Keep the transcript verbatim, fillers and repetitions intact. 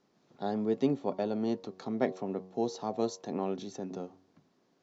I Am waiting For Ellamae to Come Back from The Post Harvest Technology Centre